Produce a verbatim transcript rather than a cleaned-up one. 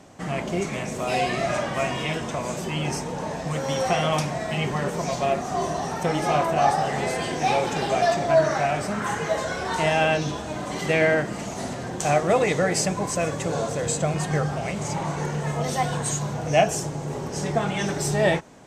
uh, cavemen by, uh, by Neanderthals. These would be found anywhere from about thirty-five thousand years ago to about two hundred thousand. And they're uh, really a very simple set of tools. They're stone spear points. What is that used for? That's stick on the end of a stick.